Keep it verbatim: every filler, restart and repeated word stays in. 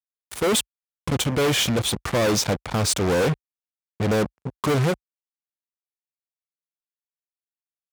first perturbation of surprise had passed away. You know, could have